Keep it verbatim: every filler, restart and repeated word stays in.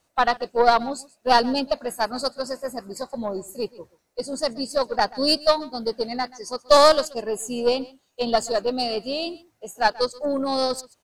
para que podamos realmente prestar nosotros este servicio como distrito. Es un servicio gratuito donde tienen acceso todos los que residen en la ciudad de Medellín, estratos uno, dos